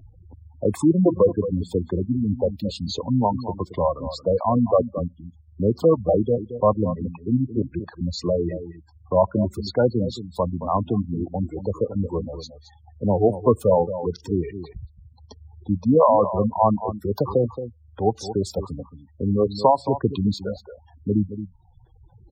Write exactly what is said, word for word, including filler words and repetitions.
Uitvoerende burgemeester Gregory Mphathisi se onlangse verklaring dui aan dat die Metro beide parlement en die publiek mislei het rakende verskuivings van die Mountain View onwettige inwoners en 'n hofbevel oortree het. Die D A dring aan op wettige dorpsvestiging en noodsaaklike dienste met die